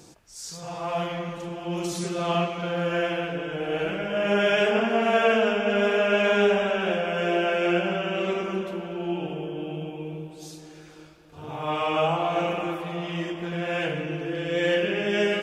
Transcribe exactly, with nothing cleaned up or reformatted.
Sanctus Lamem